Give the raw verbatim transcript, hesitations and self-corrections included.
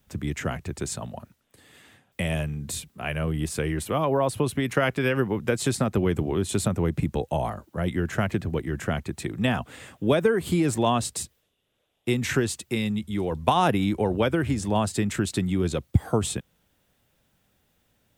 to be attracted to someone. And I know you say, you're, oh, we're all supposed to be attracted to everybody. That's just not the way the it's just not the way people are, right? You're attracted to what you're attracted to. Now, whether he has lost interest in your body or whether he's lost interest in you as a person,